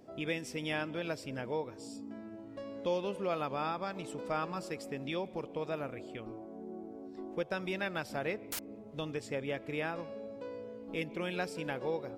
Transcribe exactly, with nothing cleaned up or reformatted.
iba enseñando en las sinagogas. Todos lo alababan y su fama se extendió por toda la región. Fue también a Nazaret, donde se había criado. Entró en la sinagoga